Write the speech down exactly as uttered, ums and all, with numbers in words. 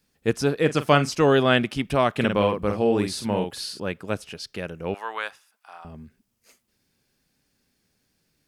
It's a it's, it's a fun storyline to keep talking about, about, but holy smokes, like, let's just get it over with. Um,